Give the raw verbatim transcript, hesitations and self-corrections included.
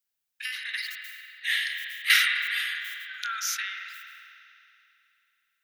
No sé.